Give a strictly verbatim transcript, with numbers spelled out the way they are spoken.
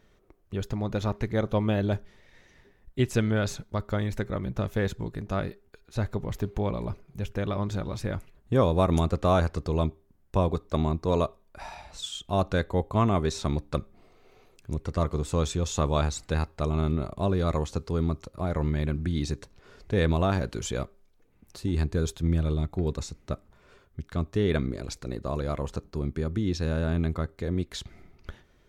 joista muuten saatte kertoa meille itse myös vaikka Instagramin tai Facebookin tai sähköpostin puolella, jos teillä on sellaisia. Joo, varmaan tätä aihetta tullaan paukuttamaan tuolla A T K-kanavissa, mutta, mutta tarkoitus olisi jossain vaiheessa tehdä tällainen aliarvostetuimmat Iron Maiden biisit teemalähetys, ja siihen tietysti mielellään kuultaisiin, että mitkä on teidän mielestä niitä aliarvostettuimpia biisejä ja ennen kaikkea miksi.